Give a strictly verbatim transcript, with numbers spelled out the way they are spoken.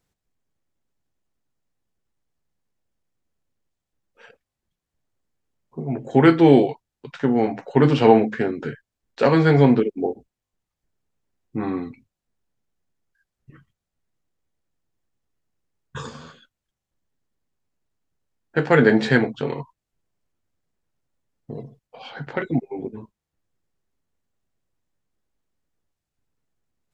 그리고 뭐 고래도 어떻게 보면 고래도 잡아먹히는데 작은 생선들은 뭐, 음, 해파리 냉채 먹잖아. 어, 아, 해파리도 먹는구나.